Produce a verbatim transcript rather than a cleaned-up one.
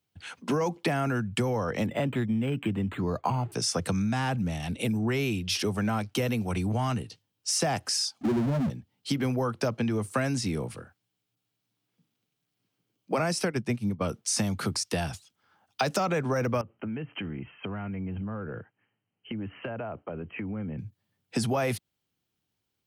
broke down her door and entered naked into her office like a madman, enraged over not getting what he wanted, sex with a woman he'd been worked up into a frenzy over. When I started thinking about Sam Cooke's death, I thought I'd write about the mysteries surrounding his murder. He was set up by the two women. His wife